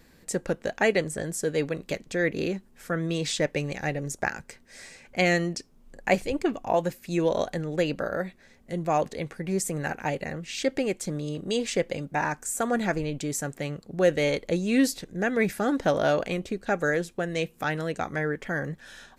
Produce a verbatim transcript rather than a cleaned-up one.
to put the items in so they wouldn't get dirty from me shipping the items back. And I think of all the fuel and labor involved in producing that item, shipping it to me, me shipping back, someone having to do something with it, a used memory foam pillow and two covers when they finally got my return.